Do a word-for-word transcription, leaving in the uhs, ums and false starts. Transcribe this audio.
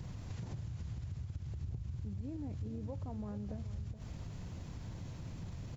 дино и его команда